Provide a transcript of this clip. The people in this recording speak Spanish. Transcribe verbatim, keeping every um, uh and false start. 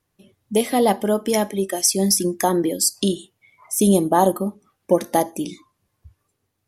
Deja la propia aplicación sin cambios y, sin embargo, portátil.